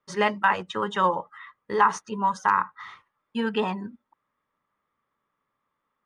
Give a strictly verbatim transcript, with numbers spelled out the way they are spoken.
led by Giorgio Lastimosa. Eugen